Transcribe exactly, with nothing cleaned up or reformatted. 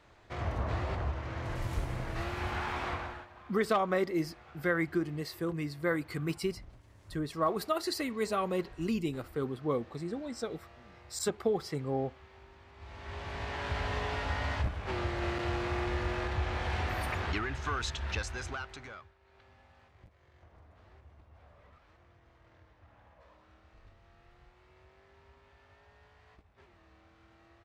Riz Ahmed is very good in this film. He's very committed to his role. It's nice to see Riz Ahmed leading a film as well, because he's always sort of supporting or You're in first, just this lap to go.